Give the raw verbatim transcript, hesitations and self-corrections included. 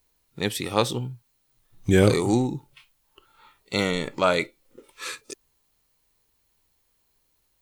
Nipsey Hussle. Yeah. Like who? And like